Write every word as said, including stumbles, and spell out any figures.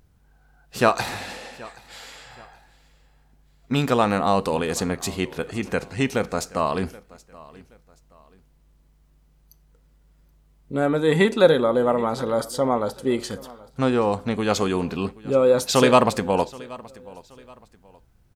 Ja minkälainen auto oli esimerkiksi Hitler, Hitler, Hitler tai Stalin? No mä tiedän, Hitlerillä oli varmaan sellaiset samanlaiset viikset. No joo, niin kuin Jasu Jundilla. Joo, ja se, se oli varmasti Volvo.